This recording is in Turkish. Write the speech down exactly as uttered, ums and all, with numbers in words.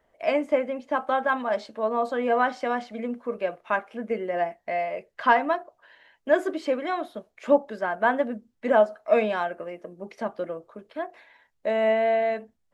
En sevdiğim kitaplardan başlayıp ondan sonra yavaş yavaş bilim kurguya, farklı dillere e, kaymak nasıl bir şey biliyor musun? Çok güzel. Ben de bir, biraz ön yargılıydım bu kitapları okurken. E,